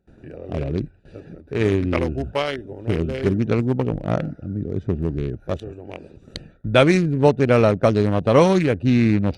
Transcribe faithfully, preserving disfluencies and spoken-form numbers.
Y a la ley. A la ley. El, quita la ocupa y como no el, ley, el quita la ocupa, como, ah, amigo, eso es lo que pasa. Eso es lo malo. David Bóter, el alcalde de Mataró, y aquí nos